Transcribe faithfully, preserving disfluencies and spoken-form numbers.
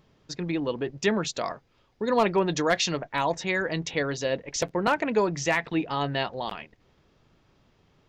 is going to be a little bit dimmer star. We're going to want to go in the direction of Altair and Tarazed, except we're not going to go exactly on that line.